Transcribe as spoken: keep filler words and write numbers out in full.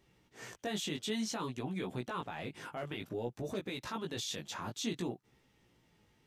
但是真相永远会大白，而美国不会被他们的审查制度